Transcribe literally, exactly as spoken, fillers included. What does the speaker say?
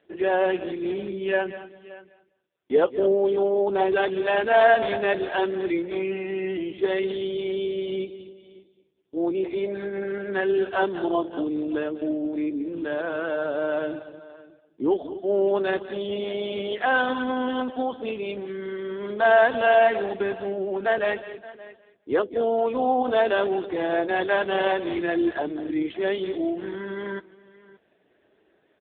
الجاهلية يقولون هل لنا من الأمر من شيء قل إن الأمر كله لله يخفون في أنفسهم ما لا يبدون لك يقولون لو كان لنا من الأمر شيء